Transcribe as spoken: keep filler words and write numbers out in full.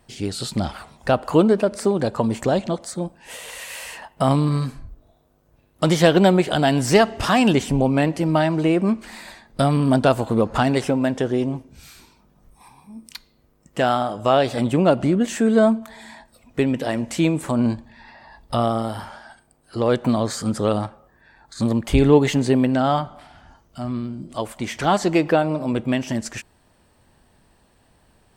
Jesus nach. Gab Gründe dazu, da komme ich gleich noch zu. Ähm, und ich erinnere mich an einen sehr peinlichen Moment in meinem Leben. Ähm, man darf auch über peinliche Momente reden. Da war ich ein junger Bibelschüler, bin mit einem Team von äh, Leuten aus unserer aus unserem theologischen Seminar ähm, auf die Straße gegangen und mit Menschen ins Gespräch.